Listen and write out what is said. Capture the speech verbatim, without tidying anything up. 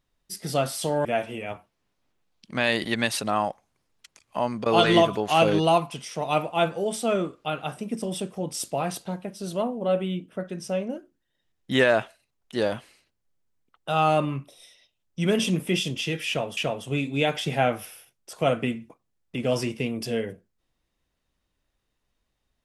It's because I saw that here. Mate, you're missing out. I'd love, Unbelievable I'd food. love to try. I've, I've also, I, I think it's also called spice packets as well. Would I be correct in saying that? Yeah, yeah. Um, you mentioned fish and chip shops. Shops. We we actually have. It's quite a big, big Aussie thing too.